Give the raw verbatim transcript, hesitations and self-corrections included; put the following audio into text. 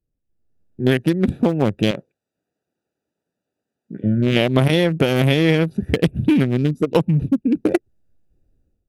اكيد مش امك يعني. يعني ما هي ما هي من نفس الام.